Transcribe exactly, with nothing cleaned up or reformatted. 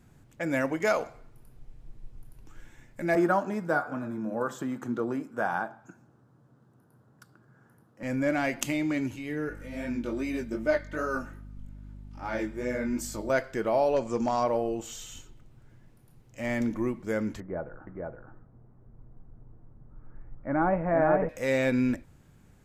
And there we go. And now you don't need that one anymore, so you can delete that. And then I came in here and deleted the vector. I then selected all of the models and grouped them together. together. And I had an